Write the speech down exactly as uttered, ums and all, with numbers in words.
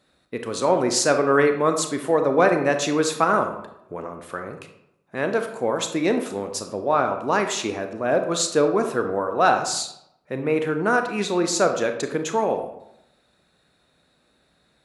"It was only seven or eight months before the wedding that she was found," went on Frank. "And of course the influence of the wild life she had led was still with her more or less, and made her not easily subject to control."